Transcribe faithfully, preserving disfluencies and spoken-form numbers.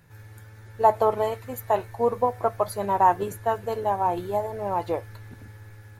La torre de cristal curvo proporcionará vistas de la bahía de Nueva York.